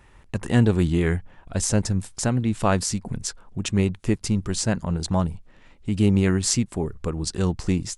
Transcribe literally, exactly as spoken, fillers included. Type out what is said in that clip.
At the end of a year, I sent him seventy-five sequins, which made fifteen percent on his money. He gave me a receipt for it, but was ill pleased.